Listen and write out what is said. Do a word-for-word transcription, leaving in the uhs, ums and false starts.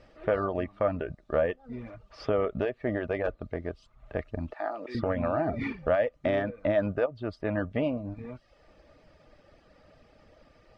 federally funded, right? Yeah. So they figure they got the biggest dick in town to swing around, right? And yeah. and they'll just intervene. Yeah.